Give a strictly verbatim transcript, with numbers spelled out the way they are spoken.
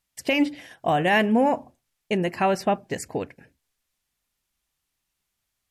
exchange, or learn more in the CowSwap Discord.